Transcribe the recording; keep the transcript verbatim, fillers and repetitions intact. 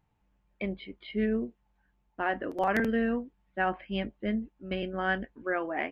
into two by the Waterloo Southampton Main Line railway.